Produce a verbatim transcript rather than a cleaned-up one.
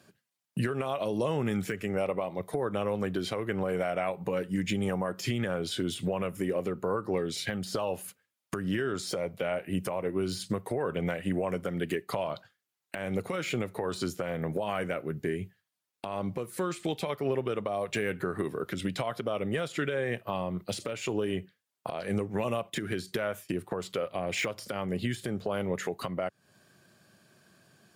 you're not alone in thinking that about McCord. Not only does Hogan lay that out, but Eugenio Martinez, who's one of the other burglars himself, for years said that he thought it was McCord and that he wanted them to get caught. And the question, of course, is then why that would be. Um, but first, we'll talk a little bit about J. Edgar Hoover, because we talked about him yesterday, um, especially uh, in the run up to his death. He, of course, uh, shuts down the Houston plan, which we'll come back